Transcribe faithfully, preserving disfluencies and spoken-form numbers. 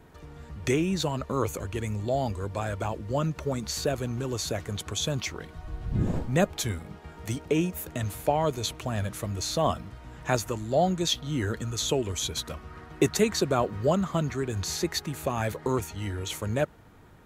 Days on Earth are getting longer by about one point seven milliseconds per century. Neptune, the eighth and farthest planet from the Sun, has the longest year in the solar system. It takes about one hundred sixty-five Earth years for Neptune